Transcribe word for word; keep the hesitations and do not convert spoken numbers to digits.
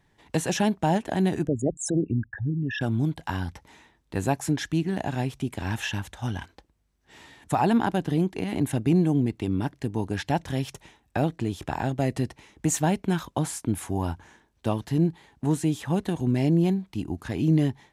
Es erscheint bald eine Übersetzung in kölnischer Mundart. Der Sachsenspiegel erreicht die Grafschaft Holland. Vor allem aber dringt er in Verbindung mit dem Magdeburger Stadtrecht, örtlich bearbeitet, bis weit nach Osten vor, dorthin, wo sich heute Rumänien, die Ukraine,